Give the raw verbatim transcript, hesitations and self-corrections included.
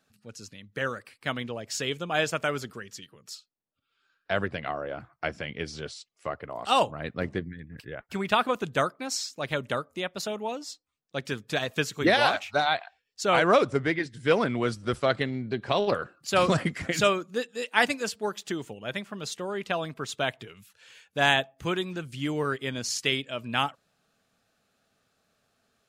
what's his name, Barrick, coming to like save them. I just thought that was a great sequence. Everything Arya, I think, is just fucking awesome. Oh, right. Like they made, yeah. Can we talk about the darkness? Like how dark the episode was? Like to, to physically yeah, watch. That, so I wrote the biggest villain was the fucking the color. So, like, so th- th- I think this works twofold. I think from a storytelling perspective, that putting the viewer in a state of not